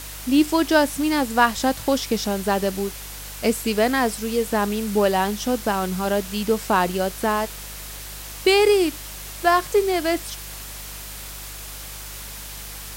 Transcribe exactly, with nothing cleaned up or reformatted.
لیف و جاسمین از وحشت خشکشان زده بود. استیون از روی زمین بلند شد و آنها را دید و فریاد زد: برید! وقتی نوشت